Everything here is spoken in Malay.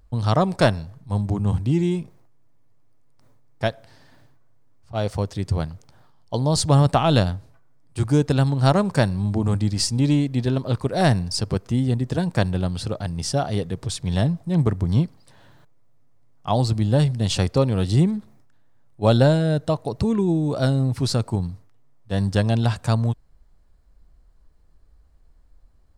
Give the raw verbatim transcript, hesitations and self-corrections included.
mengharamkan membunuh diri. Kat five, four, three, two, one. Allah Subhanahu Wa Taala juga telah mengharamkan membunuh diri sendiri di dalam Al-Quran seperti yang diterangkan dalam surah An-Nisa ayat dua puluh sembilan yang berbunyi, A'udzubillahi minasyaitonirrajim, wala taqtulu anfusakum, dan janganlah kamu